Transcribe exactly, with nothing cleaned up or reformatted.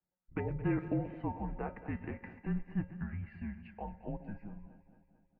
Bender also conducted extensive research on autism.